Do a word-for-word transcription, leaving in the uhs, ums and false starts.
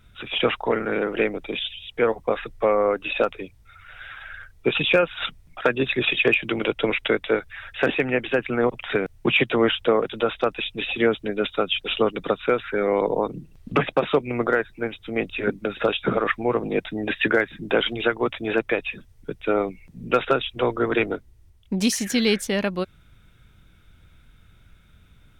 за все школьное время, то есть с первого класса по десятый. То сейчас родители все чаще думают о том, что это совсем не обязательная опция, учитывая, что это достаточно серьезный, достаточно сложный процесс, и он быть способным играть на инструменте на достаточно хорошем уровне, это не достигается даже не за год, не за пять. Это достаточно долгое время. Десятилетия работы.